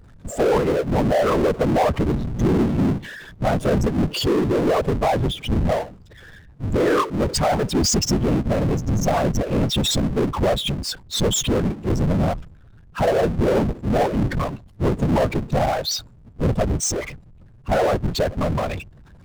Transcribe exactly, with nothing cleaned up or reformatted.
for it, no matter what the market is doing. My friends at Mercurial Wealth Advisors should know. Their Retirement three sixty game plan is designed to answer some big questions. Social Security isn't enough. How do I build more income? What if the market dives? What if I get sick? How do I protect my money?